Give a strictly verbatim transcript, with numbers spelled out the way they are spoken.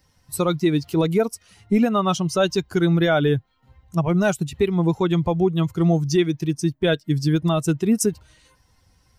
сорок девять килогерц или на нашем сайте Крым Реалии. Напоминаю, что теперь мы выходим по будням в Крыму в девять тридцать пять и в девятнадцать тридцать.